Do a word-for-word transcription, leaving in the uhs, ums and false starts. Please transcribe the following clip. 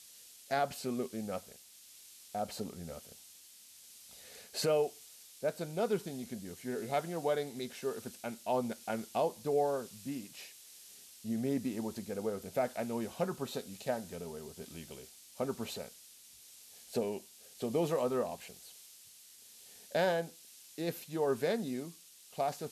Absolutely nothing. Absolutely nothing. So that's another thing you can do. If you're having your wedding, make sure if it's an, on an outdoor beach, you may be able to get away with it. In fact, I know one hundred percent you can get away with it legally. one hundred percent. So, so those are other options. And if your venue classifies